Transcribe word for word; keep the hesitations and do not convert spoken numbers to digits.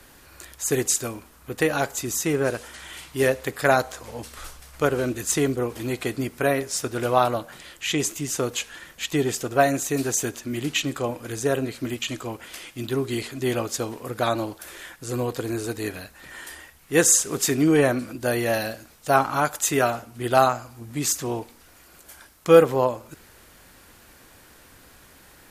sredstev. V tej akciji Sever je takrat ob prvem decembru in nekaj dni prej sodelovalo šest tisoč štiristo dvainsedemdeset miličnikov, rezervnih miličnikov in drugih delavcev organov za notranje zadeve. Jaz ocenjujem, da je ta akcija bila v bistvu prvo